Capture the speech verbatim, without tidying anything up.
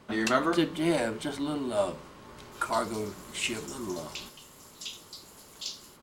Do you remember? Yeah, just a little uh, cargo ship, little uh,